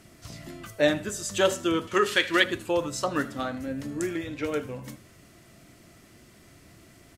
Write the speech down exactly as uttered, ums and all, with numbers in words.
And this is just the perfect racket for the summertime and really enjoyable.